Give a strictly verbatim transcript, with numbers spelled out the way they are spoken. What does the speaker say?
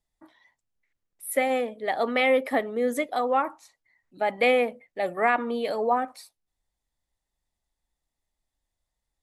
C là American Music Awards và D là Grammy Awards.